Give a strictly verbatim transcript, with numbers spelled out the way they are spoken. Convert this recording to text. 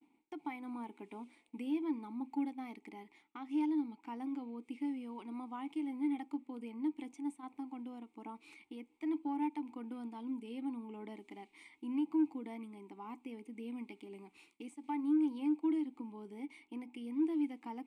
பயணமாக இருக்கட்டும், தேவன் நம்ம கூட தான் இருக்கிறார். ஆகையால் நம்ம கலங்கவோ திகவையோ நம்ம வாழ்க்கையில் என்ன நடக்க போகுது, என்ன பிரச்சனை சாத்தான் கொண்டு வர போகிறோம், எத்தனை போராட்டம் கொண்டு வந்தாலும் தேவன் உங்களோட இருக்கிறார். இன்றைக்கும் கூட நீங்கள் இந்த வார்த்தையை வைத்து தேவன்கிட்ட கேளுங்க. ஏசப்பா, நீங்கள் என் கூட இருக்கும்போது எனக்கு எந்த வித கலக்க